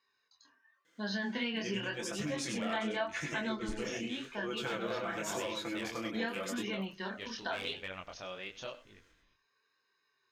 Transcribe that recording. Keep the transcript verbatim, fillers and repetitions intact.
Les entregues i recollides tindran lloc en el domicili que havia lloc progenitor custodi. Pero no ha pasado de hecho.